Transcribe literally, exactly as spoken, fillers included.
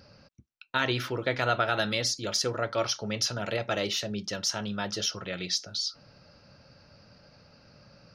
Ari furga cada vegada més i els seus records comencen a reaparèixer mitjançant imatges surrealistes.